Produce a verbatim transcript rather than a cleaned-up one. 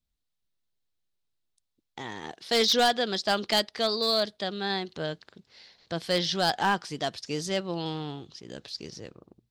Ah, feijoada, mas está um bocado de calor também para para feijoada. Ah, cozida à portuguesa é bom. Cozida à portuguesa é bom.